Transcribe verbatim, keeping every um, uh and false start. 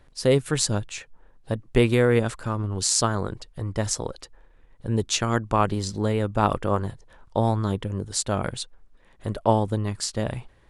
Save for such, that big area of common was silent and desolate, and the charred bodies lay about on it all night under the stars, and all the next day.